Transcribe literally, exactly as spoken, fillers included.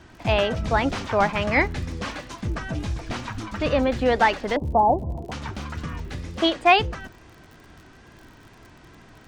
A blank door hanger, the image you would like to display, heat tape,